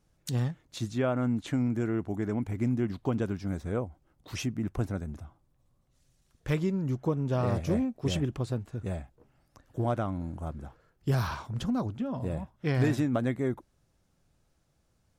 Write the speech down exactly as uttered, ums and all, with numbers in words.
예. 지지하는 층들을 보게 되면 백인들 유권자들 중에서요. 구십일 퍼센트나 됩니다. 백인 유권자 예, 중 예, 구십일 퍼센트. 예. 공화당과 합니다. 야, 엄청나군요. 예. 예. 대신 만약에